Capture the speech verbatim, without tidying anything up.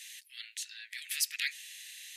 und äh, wir unfassbar dankbar.